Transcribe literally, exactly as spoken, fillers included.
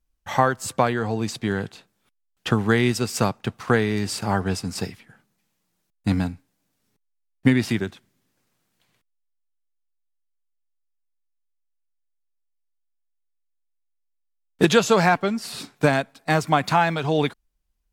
hearts by your Holy Spirit to raise us up to praise our risen Savior. Amen. You may be seated. It just so happens that as my time at Holy